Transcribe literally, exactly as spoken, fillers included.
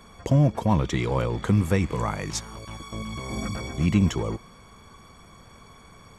Poor quality oil can vaporize, leading to a